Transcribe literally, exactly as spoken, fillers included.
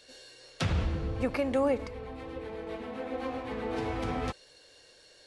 You can do it.